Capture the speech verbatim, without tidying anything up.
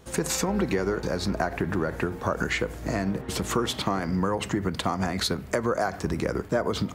Fifth film together as an actor-director partnership, and it's the first time Meryl Streep and Tom Hanks have ever acted together. That was an